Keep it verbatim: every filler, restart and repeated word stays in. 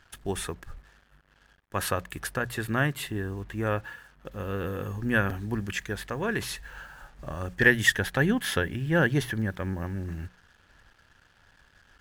способ посадки. Кстати, знаете, вот я, э, у меня бульбочки оставались, э, периодически остаются, и я, есть у меня там... Э,